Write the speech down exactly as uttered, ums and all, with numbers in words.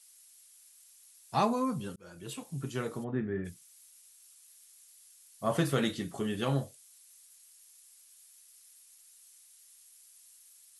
Ah ouais, ouais, bien, bah, bien sûr qu'on peut déjà la commander, mais en fait, il fallait qu'il y ait le premier virement.